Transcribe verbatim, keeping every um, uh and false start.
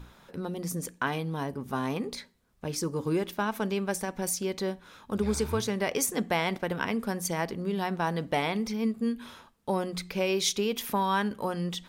immer mindestens einmal geweint, weil ich so gerührt war von dem, was da passierte. Und du ja. musst dir vorstellen, da ist eine Band, bei dem einen Konzert in Mülheim war eine Band hinten und Kay steht vorn und